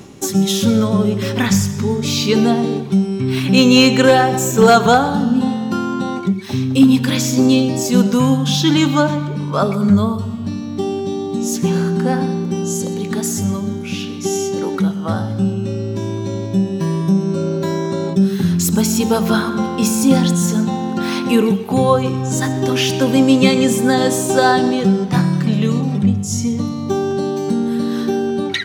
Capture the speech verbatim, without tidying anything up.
смешной, распущенной, и не играть словами, и не краснеть удушливой волной, слегка соприкоснувшись рукавами. Спасибо вам и сердцем, и рукой за то, что вы меня, не зная сами, так любите.